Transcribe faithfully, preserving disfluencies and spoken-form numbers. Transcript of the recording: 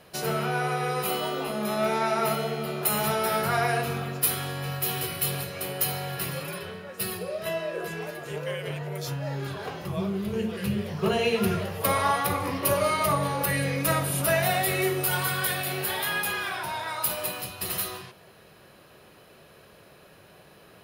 Blame following the flame right now.